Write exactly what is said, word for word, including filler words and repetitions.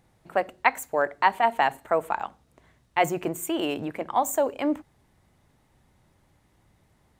Click Export F F F Profile. As you can see, you can also import